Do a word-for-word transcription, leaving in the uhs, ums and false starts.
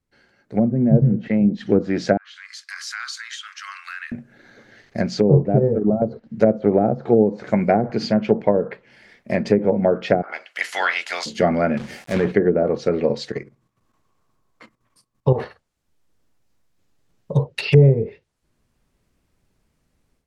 The one thing that hasn't mm-hmm. changed was the assassination, assassination of John Lennon. And so okay. that's their last that's their last goal, is to come back to Central Park and take out Mark Chapman before he kills John Lennon. And they figure that'll set it all straight. Oh. Okay.